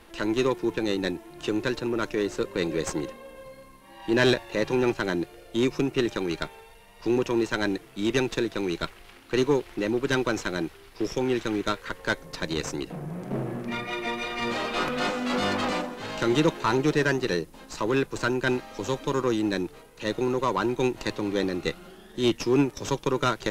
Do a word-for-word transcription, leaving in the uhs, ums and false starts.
경기도 부평에 있는 경찰천문학교에서 거행되었습니다. 이날 대통령 상한 이훈필 경위가, 국무총리 상한 이병철 경위가, 그리고 내무부 장관 상한 구홍일 경위가 각각 자리했습니다. 경기도 광주 대단지를 서울 부산 간 고속도로로 잇는 대공로가 완공 개통되었는데 이 준 고속도로가